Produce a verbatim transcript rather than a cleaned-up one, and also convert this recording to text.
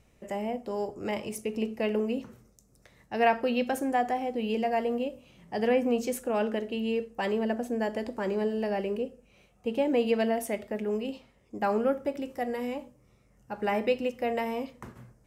रहता है तो मैं इस पर क्लिक कर लूँगी। अगर आपको ये पसंद आता है तो ये लगा लेंगे, अदरवाइज़ नीचे स्क्रॉल करके ये पानी वाला पसंद आता है तो पानी वाला लगा लेंगे। ठीक है, मैं ये वाला सेट कर लूँगी। डाउनलोड पे क्लिक करना है, अप्लाई पे क्लिक करना है,